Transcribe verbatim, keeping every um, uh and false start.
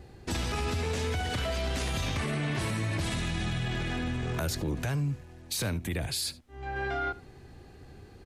Escoltant, sentiràs.